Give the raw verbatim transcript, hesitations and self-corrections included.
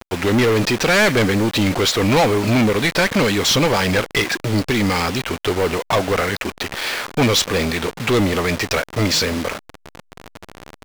duemilaventitré, benvenuti in questo nuovo numero di Tecno. Io sono Weiner e prima di tutto voglio augurare a tutti uno splendido duemilaventitré, mi sembra.